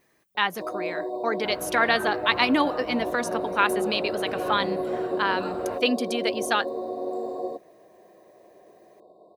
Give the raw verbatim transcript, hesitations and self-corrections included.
as a career? Or did it start as a I I know in the first couple classes, maybe it was like a fun, um, thing to do that you saw